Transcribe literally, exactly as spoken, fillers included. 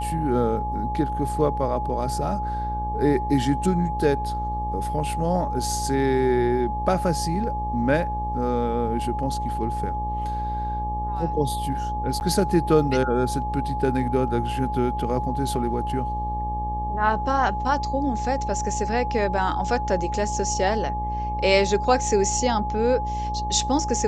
battu euh, quelques fois par rapport à ça, et, et j'ai tenu tête. Euh, franchement, c'est pas facile, mais euh, je pense qu'il faut le faire. Qu'en Ouais. penses-tu? Est-ce que ça t'étonne, Mais euh, cette petite anecdote là, que je viens de te, te raconter sur les voitures? là, pas, pas trop en fait, parce que c'est vrai que ben en fait, tu as des classes sociales et je crois que c'est aussi un peu. Je je pense que c'est